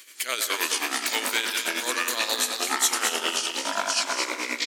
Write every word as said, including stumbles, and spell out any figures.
because of COVID protocols.